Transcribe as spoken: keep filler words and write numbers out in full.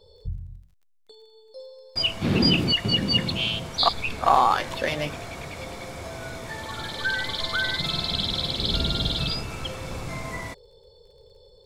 Oh, oh, it's raining.